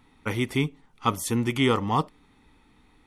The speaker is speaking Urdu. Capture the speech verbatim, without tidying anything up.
رہی تھی، اب زندگی اور موت